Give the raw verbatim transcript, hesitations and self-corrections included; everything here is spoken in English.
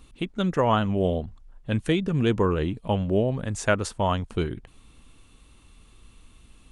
Heat them dry and warm, and feed them liberally on warm and satisfying food.